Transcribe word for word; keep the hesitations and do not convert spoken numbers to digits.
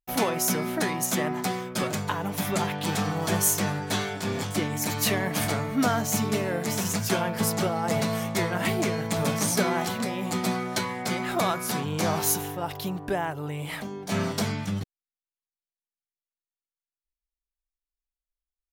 voice of reason, but I don't fucking listen. Days have turned from months to years as time goes by and you're not here beside me. It haunts me all so fucking badly.